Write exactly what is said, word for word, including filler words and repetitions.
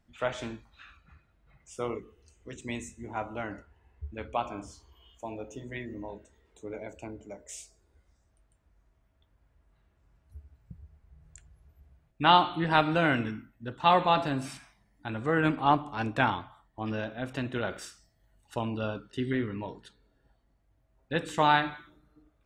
pressing slowly, which means you have learned the buttons from the T V remote to the F ten Plex. Now you have learned the power buttons and the volume up and down on the F ten Deluxe from the T V remote. Let's try